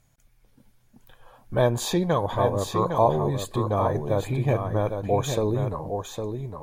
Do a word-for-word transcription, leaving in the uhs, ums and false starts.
Mancino, however, Mancino, always however, denied always that he had met Borsellino.